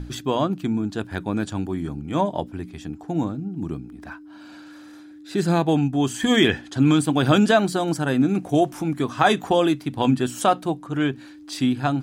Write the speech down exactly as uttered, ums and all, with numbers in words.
오십 원, 긴 문자 백 원의 정보 이용료, 어플리케이션 콩은 무료입니다. 시사본부 수요일 전문성과 현장성 살아있는 고품격 하이 퀄리티 범죄 수사 토크를 지향